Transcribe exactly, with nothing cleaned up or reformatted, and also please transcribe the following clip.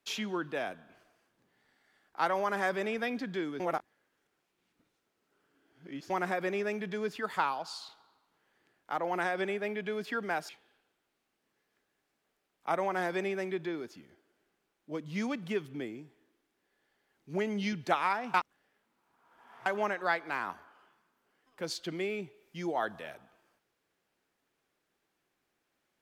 you were dead. I don't want to have anything to do with what I don't want to have anything to do with your house. I don't want to have anything to do with your message. I don't want to have anything to do with you. What you would give me when you die, I want it right now. Because to me, you are dead.